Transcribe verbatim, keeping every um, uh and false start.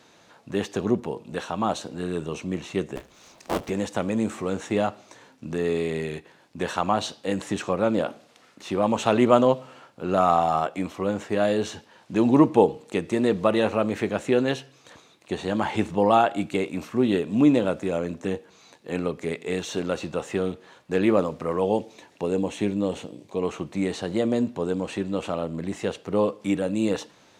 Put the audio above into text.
de este grupo, de Hamás, desde dos mil siete. Tienes también influencia de, de Hamás en Cisjordania. Si vamos al Líbano, la influencia es de un grupo que tiene varias ramificaciones, que se llama Hezbollah y que influye muy negativamente en lo que es la situación del Líbano. Pero luego podemos irnos con los hutíes a Yemen, podemos irnos a las milicias pro-iraníes